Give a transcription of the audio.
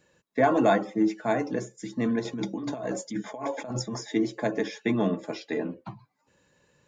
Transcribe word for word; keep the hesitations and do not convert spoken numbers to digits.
Wärmeleitfähigkeit lässt sich nämlich mitunter als die Fortpflanzungsfähigkeit der Schwingung verstehen.